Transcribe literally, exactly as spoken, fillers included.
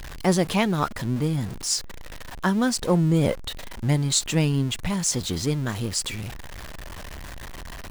as I cannot condense, I must omit many strange passages in my history.